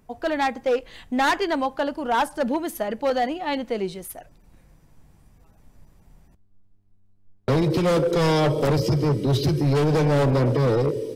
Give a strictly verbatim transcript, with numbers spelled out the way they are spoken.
మొక్కలు నాటితే నాటిన మొక్కలకు రాష్ట్ర భూమి సరిపోదని ఆయన తెలియజేశారు. రైతుల యొక్క పరిస్థితి దుస్థితి ఏ విధంగా ఉందంటే